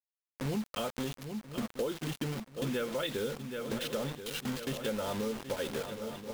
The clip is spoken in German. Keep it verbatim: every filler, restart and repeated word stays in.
mundartlich gebräuchlichem in der Weide entstand schließlich der Name Weide.